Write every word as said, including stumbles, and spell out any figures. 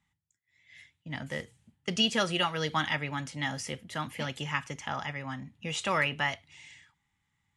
you know, the, the details you don't really want everyone to know. So don't feel like you have to tell everyone your story, but